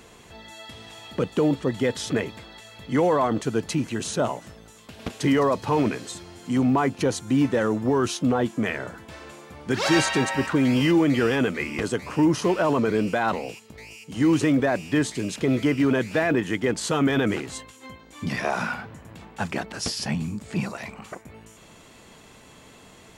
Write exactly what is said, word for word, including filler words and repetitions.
But don't forget, Snake. You're armed to the teeth yourself. To your opponents, you might just be their worst nightmare. The distance between you and your enemy is a crucial element in battle. Using that distance can give you an advantage against some enemies. Yeah, I've got the same feeling.